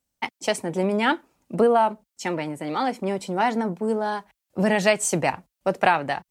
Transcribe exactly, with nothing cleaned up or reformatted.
Честно, для меня было, чем бы я ни занималась, мне очень важно было выражать себя. Вот правда.